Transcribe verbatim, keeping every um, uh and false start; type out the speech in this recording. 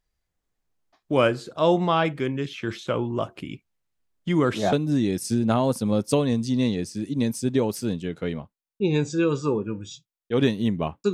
was, oh my goodness, you're so lucky. You are 生日也吃，然后什么周年纪念也吃，一年吃六次，你觉得可以吗？一年吃六次我就不行，有点硬吧。这